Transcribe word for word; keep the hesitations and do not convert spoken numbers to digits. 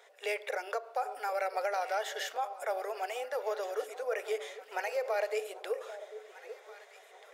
late ರಂಗಪ್ಪನವರ ಮಗಳಾದ ಸುಷ್ಮಾ ರವರು ಮನೆಯಿಂದ ಹೋದವರು ಇದುವರೆಗೆ ಮನೆಗೆ ಬಾರದೇ ಇದ್ದು